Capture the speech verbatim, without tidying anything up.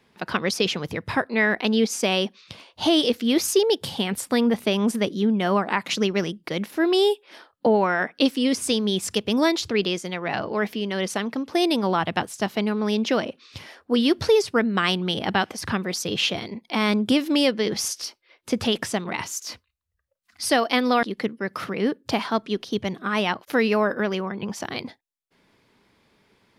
a conversation with your partner and you say, hey, if you see me canceling the things that you know are actually really good for me, or if you see me skipping lunch three days in a row, or if you notice I'm complaining a lot about stuff I normally enjoy, will you please remind me about this conversation and give me a boost to take some rest? So N-L O R you could recruit to help you keep an eye out for your early warning sign.